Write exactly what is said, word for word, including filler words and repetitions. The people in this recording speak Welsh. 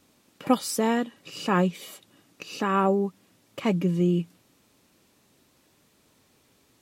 Proser, llaeth, llaw, cegddu.